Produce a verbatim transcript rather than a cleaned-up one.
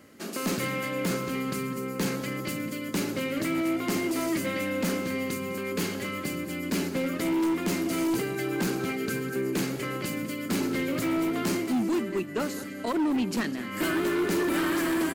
vuit vuit dos Ono Mitjana.